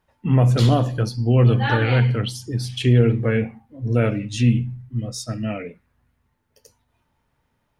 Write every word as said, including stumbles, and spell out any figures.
Mathematicas board of directors is chaired by Larry G. Massanari.